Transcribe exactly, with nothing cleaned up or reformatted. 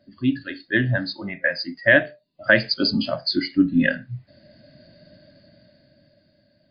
Friedrich-Wilhelms-Universität Rechtswissenschaft zu studieren.